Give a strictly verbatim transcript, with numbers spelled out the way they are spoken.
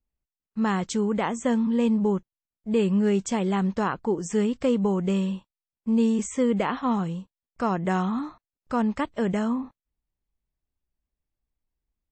Mà chú đã dâng lên bụt, để người trải làm tọa cụ dưới cây bồ đề. Ni sư đã hỏi, cỏ đó, con cắt ở đâu?